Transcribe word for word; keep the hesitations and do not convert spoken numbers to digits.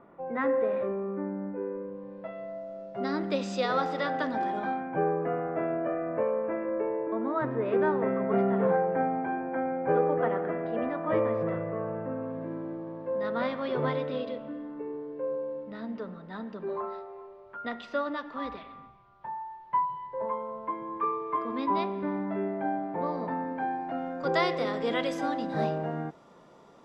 なんてなんて幸せだったのだろう。思わず笑顔をこぼしたら、どこからか君の声がした。名前を呼ばれている。何度も何度も泣きそうな声で。ごめんね、もう答えてあげられそうにない。